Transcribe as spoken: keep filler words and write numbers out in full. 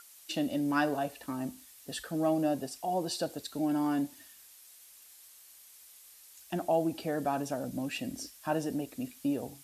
in my lifetime, this corona, this all the stuff that's going on. And all we care about is our emotions. How does it make me feel?